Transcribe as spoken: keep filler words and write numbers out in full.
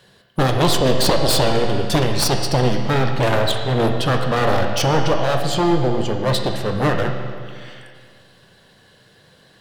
On this week's episode of the ten eighty-six ten eighty podcast, we're going to talk about a Georgia officer who was arrested for murder,